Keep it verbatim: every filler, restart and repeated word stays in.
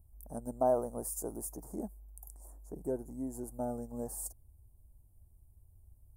and the mailing lists are listed here. So you go to the users mailing list,